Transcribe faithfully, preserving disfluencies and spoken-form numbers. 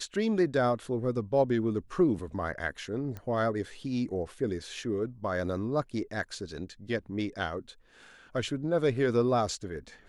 extremely doubtful whether Bobby will approve of my action, while if he or Phyllis should, by an unlucky accident, get me out, I should never hear the last of it,